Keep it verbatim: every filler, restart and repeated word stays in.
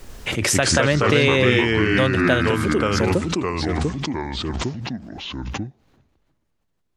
exactamente, exactamente dónde está nuestro futuro, ¿cierto? ¿cierto? ¿cierto?